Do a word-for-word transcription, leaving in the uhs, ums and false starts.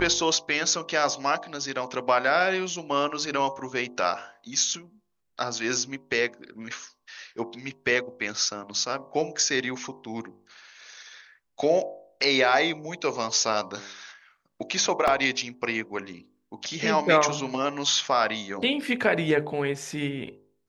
pessoas pensam que as máquinas irão trabalhar e os humanos irão aproveitar. Isso, às vezes, me pega, me, eu me pego pensando, sabe? Como que seria o futuro? Com A I muito avançada, o que sobraria de emprego ali? O que realmente os Então, humanos fariam? quem ficaria com esse